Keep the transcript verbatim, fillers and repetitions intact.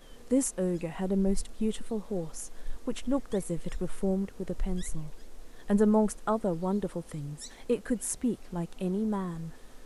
This ogre had a most beautiful horse, which looked as if it were formed with a pencil, and amongst other wonderful things, it could speak like any man.